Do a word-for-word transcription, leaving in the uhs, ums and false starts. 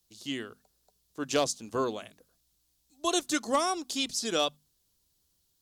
here for Justin Verlander. But if DeGrom keeps it up,